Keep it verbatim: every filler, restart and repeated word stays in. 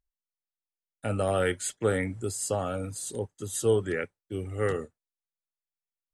And I explained the signs of the zodiac to her.